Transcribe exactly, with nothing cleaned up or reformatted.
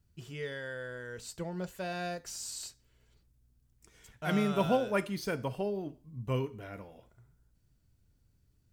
hear storm effects. I mean, uh, the whole, like you said, the whole boat battle